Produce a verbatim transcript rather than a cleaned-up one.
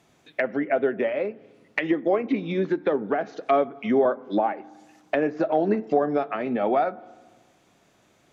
every other day, and you're going to use it the rest of your life. And it's the only formula I know of